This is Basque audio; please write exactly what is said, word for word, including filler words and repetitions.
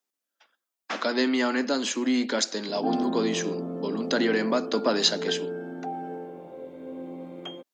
Akademia honetan zuri ikasten lagunduko dizun boluntarioren bat topa dezakezu.